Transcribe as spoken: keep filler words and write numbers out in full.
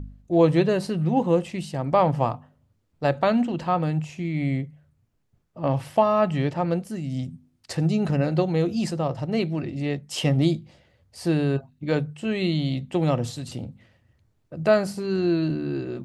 我觉得是如何去想办法来帮助他们去呃发掘他们自己曾经可能都没有意识到他内部的一些潜力，是一个最重要的事情。但是